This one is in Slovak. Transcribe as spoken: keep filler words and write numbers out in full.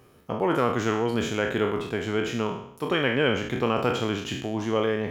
A boli tam akože rôzne všelijakí roboti, takže väčšinou, toto inak neviem, že keď to natáčali, že či používali aj